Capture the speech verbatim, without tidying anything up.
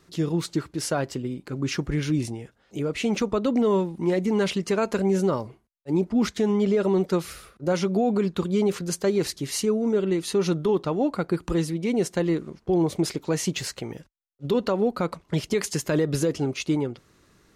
русских писателей, как бы еще при жизни. И вообще ничего подобного ни один наш литератор не знал. Ни Пушкин, ни Лермонтов, даже Гоголь, Тургенев и Достоевский. Все умерли все же до того, как их произведения стали в полном смысле классическими. До того, как их тексты стали обязательным чтением.